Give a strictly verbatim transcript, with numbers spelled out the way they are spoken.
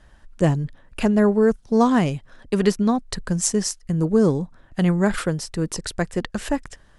Then can their worth lie, if it is not to consist in the will, and in reference to its expected effect?